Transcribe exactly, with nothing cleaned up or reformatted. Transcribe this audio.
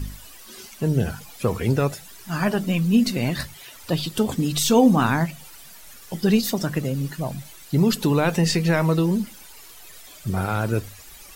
En uh, zo ging dat. Maar dat neemt niet weg dat je toch niet zomaar op de Rietveld Academie kwam. Je moest toelatingsexamen doen. Maar dat